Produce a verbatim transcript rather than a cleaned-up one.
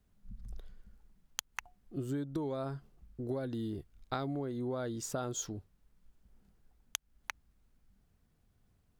Zwe do'a gwali a muei wai sansu.